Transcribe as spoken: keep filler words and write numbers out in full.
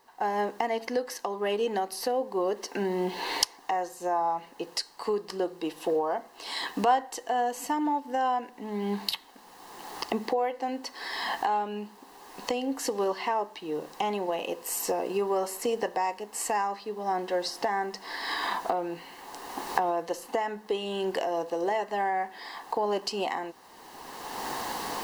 uh, and it looks already not so good um, as uh, it could look before, but uh, some of the um, important um, things will help you. Anyway, it's uh, you will see the bag itself, you will understand um, uh, the stamping, uh, the leather quality, and